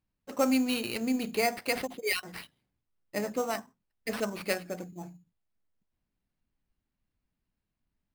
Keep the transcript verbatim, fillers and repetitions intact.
Com a Mimi, a Mimi Cat, que essa foi antes. Era toda. Essa música era espetacular.